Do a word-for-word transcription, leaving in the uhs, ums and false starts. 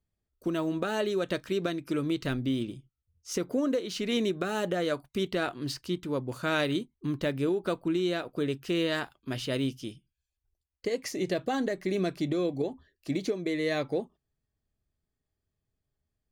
kuna umbali wa takriban kilomita mbili. Sekunde ishirini baada ya kupita msikiti wa Bukhari, mtageuka kulia kuelekea mashariki. Teksi itapanda kilima kidogo kilicho mbele yako.